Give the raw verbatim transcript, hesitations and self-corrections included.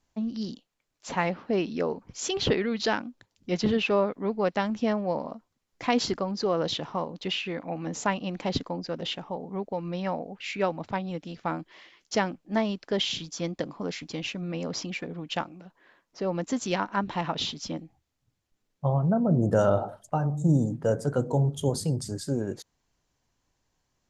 意，才会有薪水入账。也就是说，如果当天我开始工作的时候，就是我们 sign in 开始工作的时候，如果没有需要我们翻译的地方，这样那一个时间等候的时间是没有薪水入账的。所以我们自己要安排好时间。哦，那么你的翻译的这个工作性质是